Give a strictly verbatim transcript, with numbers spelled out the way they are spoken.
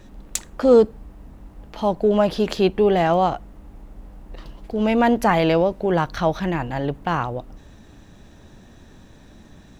คือพอกูมาคิดๆดูแล้วอ่ะกูไม่มั่นใจเลยว่ากูรักเขาขนาดนั้นหรือเปล่าอ่ะ